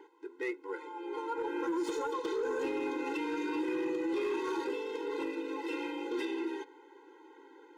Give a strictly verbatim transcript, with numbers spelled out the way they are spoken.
The big break.